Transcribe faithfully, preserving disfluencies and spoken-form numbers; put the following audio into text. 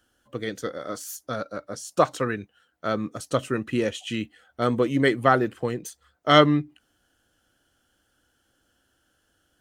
against a, a, a, a stuttering um, a stuttering P S G. Um, but you make valid points. Um,